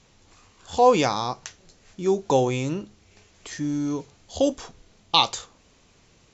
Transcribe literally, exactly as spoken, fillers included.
How are you going to help out?